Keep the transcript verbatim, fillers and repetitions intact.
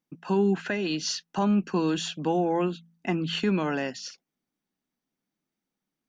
Po-face, pompous, bored, and humorless.